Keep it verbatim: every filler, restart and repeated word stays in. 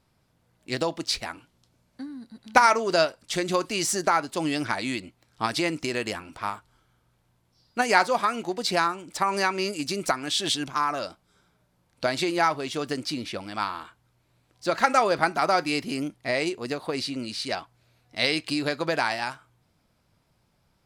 也都不强。嗯嗯，大陆的全球第四大的中原海运啊，今天跌了两趴。那亚洲航运股不强，长荣、阳明已经涨了四十趴了，短线压回修正进熊的嘛。只要看到尾盘打到跌停，哎，我就会心一笑，哎，机会还要来啊。